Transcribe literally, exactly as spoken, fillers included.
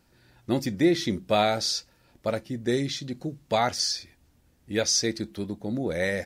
Não te deixe em paz para que deixe de culpar-se e aceite tudo como é.